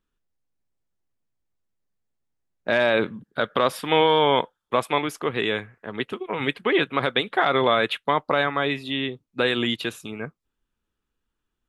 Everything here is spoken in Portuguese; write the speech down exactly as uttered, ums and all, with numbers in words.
É, é próximo, próximo a Luiz Correia. É muito, muito bonito, mas é bem caro lá. É tipo uma praia mais de, da elite, assim, né?